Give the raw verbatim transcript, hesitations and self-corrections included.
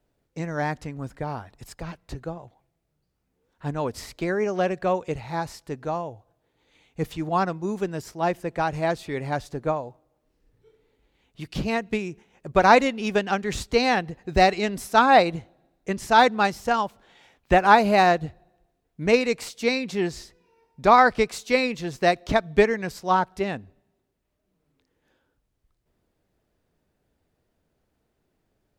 interacting with God. It's got to go. I know it's scary to let it go. It has to go. If you want to move in this life that God has for you, it has to go. You can't be, but I didn't even understand that inside, inside myself, that I had made exchanges, dark exchanges that kept bitterness locked in.